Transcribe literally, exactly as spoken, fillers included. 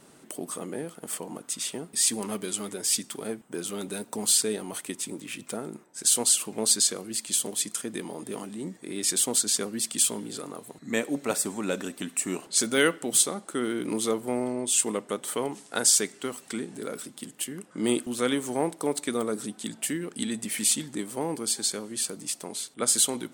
programmeur, informaticien. Si on a besoin d'un site web, besoin d'un conseil en marketing digital, ce sont souvent ces services qui sont aussi très demandés en ligne et ce sont ces services qui sont mis en avant. Mais où placez-vous l'agriculture ? C'est d'ailleurs pour ça que nous avons sur la plateforme un secteur clé de l'agriculture. Mais vous allez vous rendre compte que dans l'agriculture, il est difficile de vendre ces services à distance. Là, ce sont des